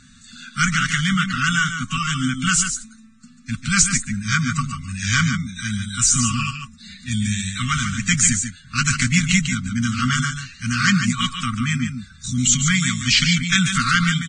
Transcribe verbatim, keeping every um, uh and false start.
ارجع اكلمك على قطاع البلاستيك. البلاستيك من اهم طبعا من اهم الصناعات اللي اولا بتجذب عدد كبير جدا من العماله. انا عندي اكثر من خمسمائة وعشرين الف عامل